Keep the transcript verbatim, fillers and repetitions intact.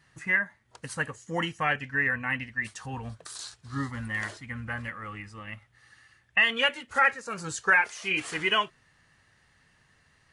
here, it's like a forty-five degree or ninety degree total groove in there, so you can bend it real easily. And you have to practice on some scrap sheets. If you don't